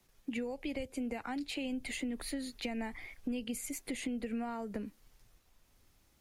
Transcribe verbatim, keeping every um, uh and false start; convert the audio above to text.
Жооп иретинде анчейин түшүнүксүз жана негизсиз түшүндүрмө алдым.